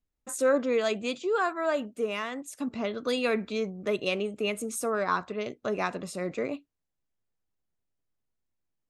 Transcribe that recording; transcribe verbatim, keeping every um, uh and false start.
surgery, like, did you ever, like, dance competitively, or did, like, any dancing story after it like, after the surgery?